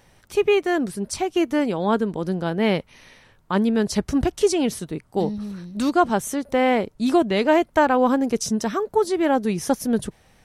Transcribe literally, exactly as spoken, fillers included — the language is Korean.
티비든 무슨 책이든 영화든 뭐든 간에 아니면 제품 패키징일 수도 있고 음. 누가 봤을 때 이거 내가 했다라고 하는 게 진짜 한 꼬집이라도 있었으면 좋